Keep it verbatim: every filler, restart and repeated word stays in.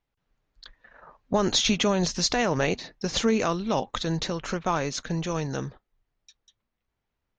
Once she joins the stalemate, the three are locked until Trevise can join them.